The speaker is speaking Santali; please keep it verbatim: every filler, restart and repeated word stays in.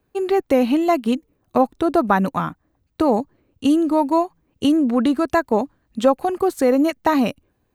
ᱤᱧ ᱨᱮ ᱛᱮᱦᱮᱧ ᱞᱟᱹᱜᱤᱫ ᱚᱠᱛᱚ ᱫᱚ ᱵᱟᱹᱱᱩᱜᱼᱟ ᱛᱚ ᱤᱧ ᱜᱚᱜᱚ, ᱤᱧ ᱵᱩᱰᱤᱜᱚ ᱛᱟᱠᱚ ᱡᱚᱠᱷᱚᱱ ᱠᱚ ᱥᱮᱨᱮᱧᱮᱫ ᱛᱟᱦᱮᱸ